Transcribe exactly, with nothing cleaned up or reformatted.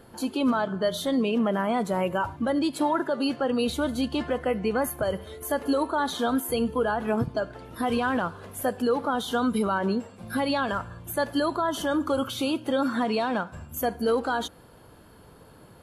जी के मार्गदर्शन में मनाया जाएगा। बंदी छोड़ कबीर परमेश्वर जी के प्रकट दिवस पर सतलोक आश्रम सिंहपुरा रोहतक हरियाणा, सतलोक आश्रम भिवानी हरियाणा, सतलोक आश्रम कुरुक्षेत्र हरियाणा, सतलोक आश्रम